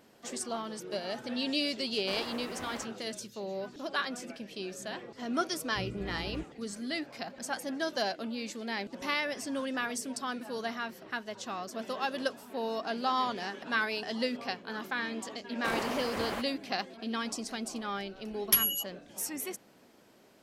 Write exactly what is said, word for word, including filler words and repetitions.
Lana's birth, and you knew the year, you knew it was nineteen thirty-four. Put that into the computer. Her mother's maiden name was Luca, so that's another unusual name. The parents are normally married sometime before they have, have their child, so I thought I would look for a Lana marrying a Luca, and I found he married a Hilda Luca in nineteen twenty-nine in Wolverhampton. So is this